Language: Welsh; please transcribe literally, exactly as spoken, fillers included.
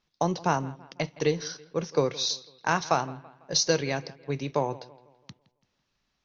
Ond pan, edrych, wrth gwrs, a phan, ystyried wedi bod.